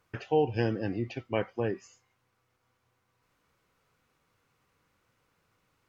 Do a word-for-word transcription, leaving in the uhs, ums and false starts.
I told him and he took my place.